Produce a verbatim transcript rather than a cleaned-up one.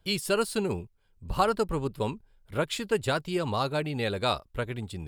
ఈ సరస్సును భారత ప్రభుత్వం రక్షిత జాతీయ మాగాణినేలగా ప్రకటించింది.